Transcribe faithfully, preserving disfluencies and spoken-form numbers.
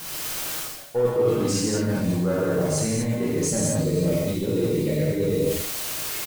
Otros lo hicieron en lugar de la cena interesante del partido de Villarreal.